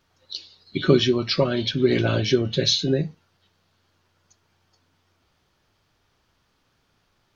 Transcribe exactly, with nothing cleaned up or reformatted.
Because you are trying to realize your destiny?